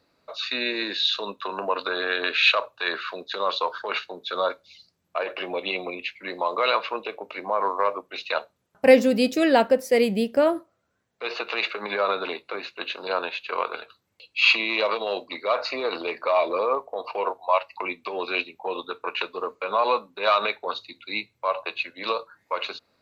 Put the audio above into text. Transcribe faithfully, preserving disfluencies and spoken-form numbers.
Și sunt un număr de șapte funcționari sau foști funcționari ai primăriei municipiului Mangalia în frunte cu primarul Radu Cristian. Prejudiciul la cât se ridică? Peste treisprezece milioane de lei, treisprezece milioane și ceva de lei. Și avem o obligație legală, conform articolului douăzeci din Codul de Procedură Penală, de a ne constitui parte civilă cu acest